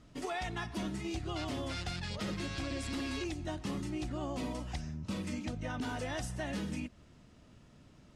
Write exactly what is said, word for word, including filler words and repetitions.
buena contigo, porque tú eres muy linda conmigo, porque yo te amaré hasta el fin.